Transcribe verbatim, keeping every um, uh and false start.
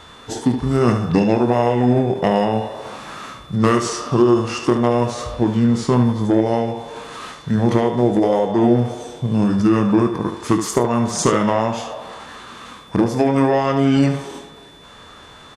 Postupně do normálu a dnes ve čtrnáct hodin jsem zvolal mimořádnou vládu, kde byl představen scénář rozvolňování.